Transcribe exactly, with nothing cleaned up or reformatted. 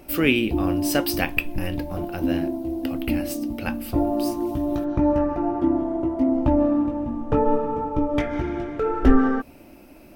free on Substack and on other podcast platforms.